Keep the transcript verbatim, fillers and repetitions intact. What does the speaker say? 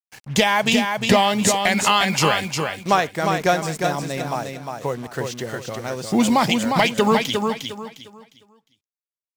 Gabby, Gabby Guns, Guns, and Andre. Andre. Mike, I mean, Mike, Guns I mean, is now named Mike, Mike, according to Chris Jericho. Who's Mike? Who's Mike? Mike the Rookie. Mike the Rookie.